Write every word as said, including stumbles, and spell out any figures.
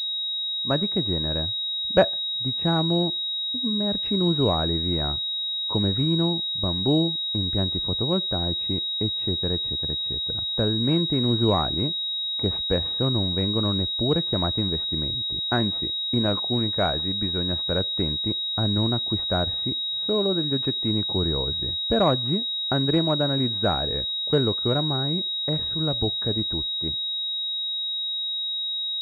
Ma di che genere? Beh, diciamo merci inusuali, via, come vino, bambù, impianti fotovoltaici, eccetera, eccetera, eccetera. Talmente inusuali che spesso non vengono neppure chiamati investimenti. Anzi, in alcuni casi bisogna stare attenti a non acquistarsi solo degli oggettini curiosi. Per oggi andremo ad analizzare quello che oramai è sulla bocca di tutti: